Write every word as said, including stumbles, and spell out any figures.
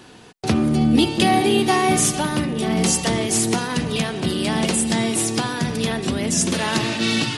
Mi querida España, esta España mía, esta España nuestra.